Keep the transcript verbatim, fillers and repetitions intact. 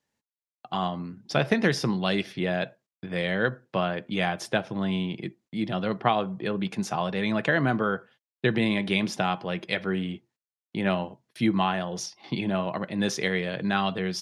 Um, so I think there's some life yet there, but yeah, it's definitely it, you know there'll probably it'll be consolidating. Like I remember there being a GameStop like every you know few miles, you know, ar- in this area. And now there's